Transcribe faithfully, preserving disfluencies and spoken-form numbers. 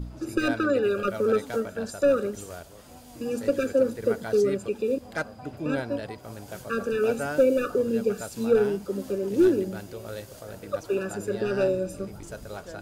Satu dilema tulus investores. En este caso, los espectadores que quieren dukungan dari pemerintah Kota a través de la humillación, como que del bullying, aspirasi serta de eso. Bisa terlaksana.